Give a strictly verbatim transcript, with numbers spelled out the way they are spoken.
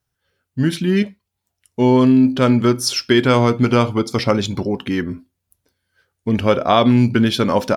Müsli und dann wird's später, heute Mittag, wird's wahrscheinlich ein Brot geben. Und heute Abend bin ich dann auf der